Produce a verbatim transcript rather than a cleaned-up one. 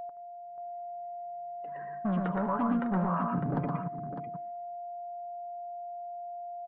Неплохо, неплохо.